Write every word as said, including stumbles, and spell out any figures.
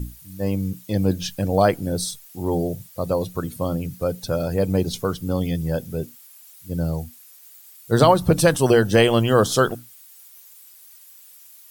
name, image, and likeness rule. Thought that was pretty funny, but uh, he hadn't made his first million yet. But, you know, there's always potential there, Jalen. You're a certain